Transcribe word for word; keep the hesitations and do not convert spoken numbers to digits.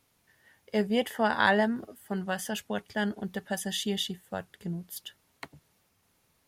Er wird vor allem von Wassersportlern und der Passagierschifffahrt genutzt.